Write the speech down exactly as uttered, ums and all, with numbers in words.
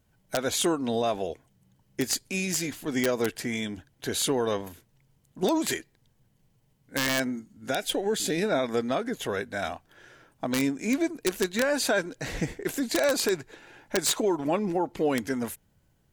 at a certain level, it's easy for the other team to sort of lose it. And that's what we're seeing out of the Nuggets right now. I mean, even if the Jazz had, if the Jazz had, had scored one more point in the